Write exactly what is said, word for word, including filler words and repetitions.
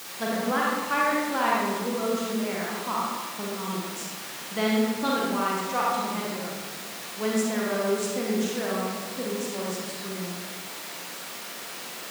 Like a black pirate flag in the blue ocean air, hot from ominous. Then, plummet-wise, dropped to the headward, whence there rose, thin and shrill, Pitting's voice of scream.